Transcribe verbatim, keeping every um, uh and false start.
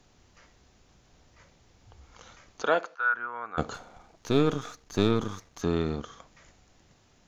тракторенок тыр тыр тыр